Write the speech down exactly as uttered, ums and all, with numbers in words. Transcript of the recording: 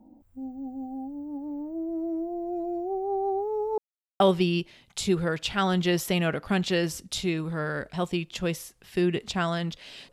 L V to her challenges, Say No to Crunches, to her healthy choice food challenge,